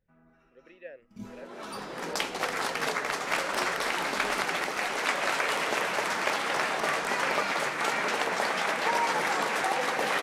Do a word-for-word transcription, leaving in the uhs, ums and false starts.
Dobrý den.